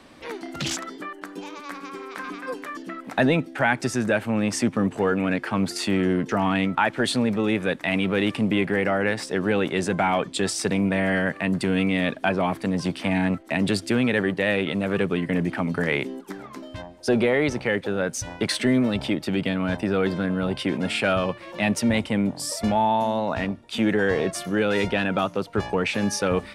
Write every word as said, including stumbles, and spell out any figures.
I think practice is definitely super important when it comes to drawing. I personally believe that anybody can be a great artist. It really is about just sitting there and doing it as often as you can, and just doing it every day. Inevitably, you're going to become great. So Gary's a character that's extremely cute to begin with. He's always been really cute in the show. And to make him small and cuter, it's really, again, about those proportions. So